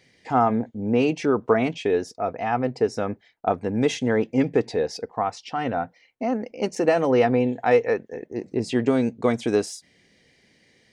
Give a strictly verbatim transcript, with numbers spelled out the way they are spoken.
become major branches of Adventism, of the missionary impetus across China. And incidentally, I mean, I, as you're doing going through this